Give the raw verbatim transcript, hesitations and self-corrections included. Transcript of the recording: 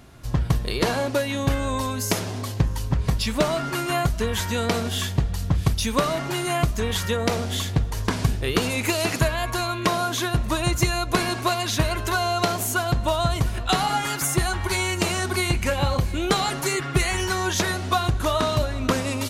Я боюсь, чего от меня ты ждешь, чего от меня ты ждешь. И когда-то, может быть, я бы пожертвовал собой, о, я всем пренебрегал, но теперь нужен покой. Мы